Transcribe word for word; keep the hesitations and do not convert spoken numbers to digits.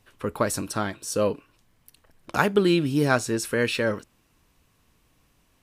for quite some time. So I believe he has his fair share of